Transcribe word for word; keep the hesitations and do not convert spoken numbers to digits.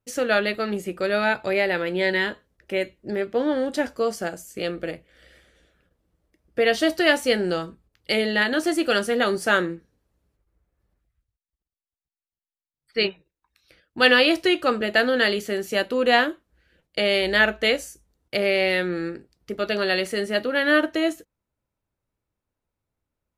Eso lo hablé con mi psicóloga hoy a la mañana, que me pongo muchas cosas siempre. Pero yo estoy haciendo, en la, no sé si conoces la UNSAM. Sí. Bueno, ahí estoy completando una licenciatura en artes. Em, tipo, tengo la licenciatura en artes.